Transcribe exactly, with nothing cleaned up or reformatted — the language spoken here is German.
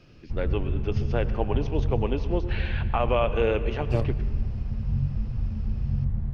Also das ist halt Kommunismus, Kommunismus, aber äh, ich habe das ja. Gefühl,